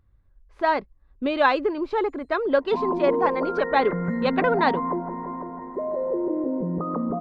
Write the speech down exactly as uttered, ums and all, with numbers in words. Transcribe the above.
Sir, మీరు ఐదు నిమిషాల క్రితం లొకేషన్ చేరుతానని చెప్పారు. ఎక్కడ ఉన్నారు?